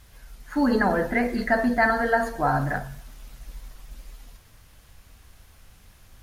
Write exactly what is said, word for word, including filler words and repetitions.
Fu inoltre il capitano della squadra.